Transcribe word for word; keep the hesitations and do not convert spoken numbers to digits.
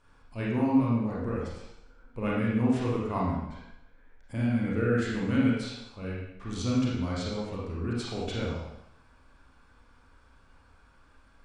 I yawned under my breath, but I made no further comment, and in a very few minutes I presented myself at the Ritz Hotel.